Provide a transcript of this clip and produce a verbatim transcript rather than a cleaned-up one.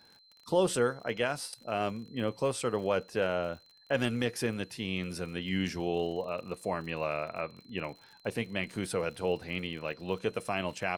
closer, I guess. Um, you know, closer to what, uh, and then mix in the teens and the usual, uh, the formula of, you know, I think Mancuso had told Haney, like, look at the final chapter